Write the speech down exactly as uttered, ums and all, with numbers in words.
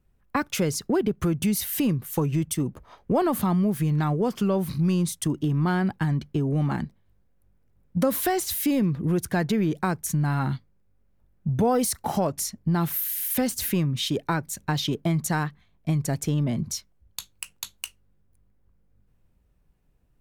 Actress wey dey produce film for YouTube. One of her movie na What Love Means to a Man and a Woman. The first film Ruth Kadiri act na Boys Court, na first film she act as she enter entertainment.